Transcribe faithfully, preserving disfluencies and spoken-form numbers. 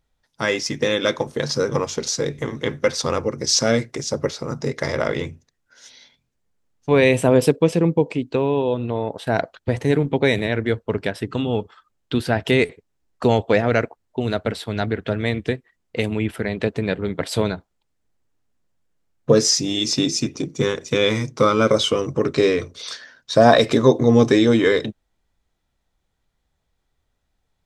Ahí sí tener la confianza de conocerse en, en persona porque sabes que esa persona te caerá bien. Pues a veces puede ser un poquito, no, o sea, puedes tener un poco de nervios porque así como tú sabes que como puedes hablar con una persona virtualmente, es muy diferente a tenerlo en persona. Pues sí, sí, sí, ti- tienes, tienes toda la razón porque, o sea, es que co- como te digo, yo,